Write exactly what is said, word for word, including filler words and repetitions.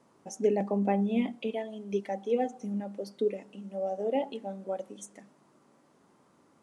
de la compañía eran indicativas de una postura innovadora y vanguardista.